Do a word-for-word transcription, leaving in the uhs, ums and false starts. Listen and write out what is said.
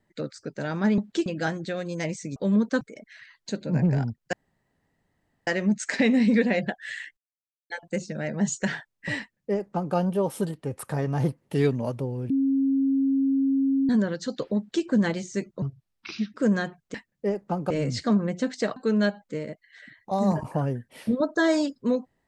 トを作ったらあまり大きい頑丈になりすぎ、重たくて、ちょっとなんか、うん。誰も使えないぐらいな、なってしまいました。え、が頑丈すぎて使えないっていうのはどういう、なんだろう、ちょっと大きくなりすぎ、大きくなっえ、が、が、うて、しん。かもめちゃくちゃ大きくなって、で、ああ、なんか、はい。重たい木